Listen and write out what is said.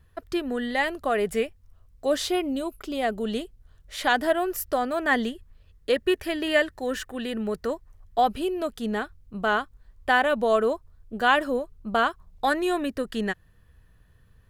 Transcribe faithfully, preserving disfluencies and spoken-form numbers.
প্রস্তাবটি মূল্যায়ন করে যে কোষের নিউক্লিয়াগুলি সাধারণ স্তননালী এপিথেলিয়াল কোষগুলির মতো অভিন্ন কিনা বা তারা বড়, গাঢ় বা অনিয়মিত কিনা।